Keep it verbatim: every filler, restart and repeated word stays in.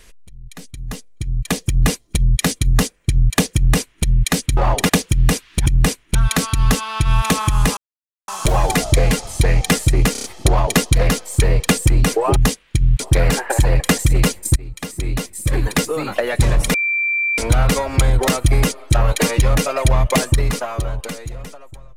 Ella quiere venga conmigo aquí, sabe que yo te lo voy a partir, sabe que yo te lo puedo